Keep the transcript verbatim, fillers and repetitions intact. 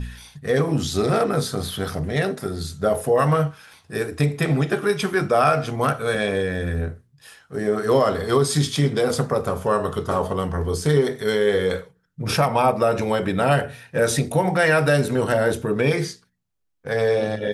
É usando essas ferramentas da forma. É, tem que ter muita criatividade. ma- é, eu, eu- olha, eu assisti dessa plataforma que eu estava falando para você, é, um chamado lá de um webinar, é assim, como ganhar dez mil reais por mês